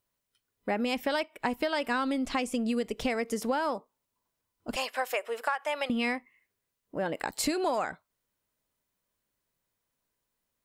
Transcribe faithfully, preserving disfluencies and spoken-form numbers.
Remy, I feel like I feel like I'm enticing you with the carrots as well. Okay, perfect. We've got them in here. We only got two more.